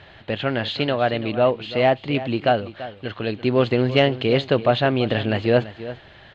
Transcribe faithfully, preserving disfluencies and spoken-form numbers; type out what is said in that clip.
personas sin hogar en Bilbao se ha triplicado. Los colectivos denuncian que esto pasa mientras en la ciudad